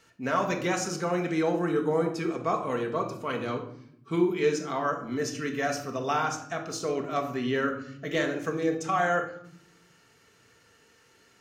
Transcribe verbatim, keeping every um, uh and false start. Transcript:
Now the guess is going to be over. You're going to about, or you're about to find out who is our mystery guest for the last episode of the year. Again, and from the entire